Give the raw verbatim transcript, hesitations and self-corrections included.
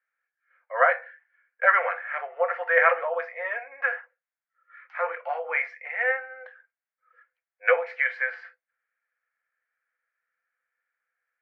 Alright? Everyone, have a wonderful day. How do we always end? How do we always end? No excuses.